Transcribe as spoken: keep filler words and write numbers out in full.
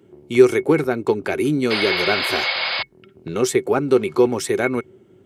y os recuerdan con cariño y añoranza. No sé cuándo ni cómo será nuestro